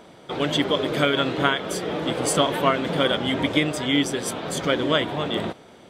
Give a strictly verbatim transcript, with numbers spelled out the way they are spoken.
Once you've got the code unpacked, you can start firing the code up. You begin to use this straight away, can't you?